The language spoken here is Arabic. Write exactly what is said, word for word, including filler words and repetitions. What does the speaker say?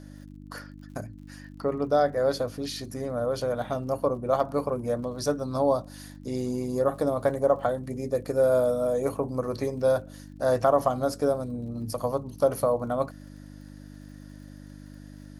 كله دعك يا باشا، مفيش شتيمة يا باشا. يعني احنا بنخرج، الواحد بيخرج يعني ما بيصدق ان هو يروح كده مكان يجرب حاجات جديدة كده، يخرج من الروتين ده، آه، يتعرف على الناس كده من ثقافات مختلفة او من اماكن